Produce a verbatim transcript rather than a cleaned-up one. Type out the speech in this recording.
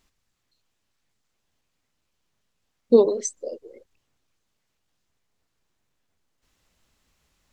Justo.